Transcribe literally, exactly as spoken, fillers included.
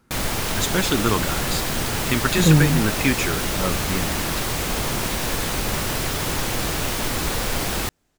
especially little guys, can participate mm-hmm. in the future of the internet.